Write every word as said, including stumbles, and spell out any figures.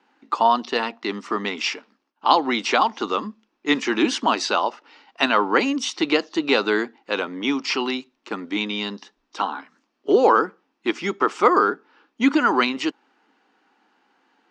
contact information. I'll reach out to them, introduce myself, and arrange to get together at a mutually convenient time. Or, if you prefer, you can arrange it